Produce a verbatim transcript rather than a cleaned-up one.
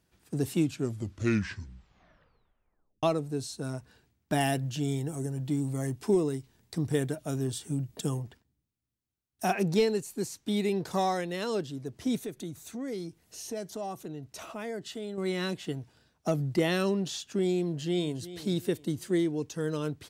for the future of the patient. A lot of this uh, bad gene are going to do very poorly compared to others who don't. Uh, again, it's the speeding car analogy. The p fifty-three sets off an entire chain reaction of downstream genes. p fifty-three will turn on p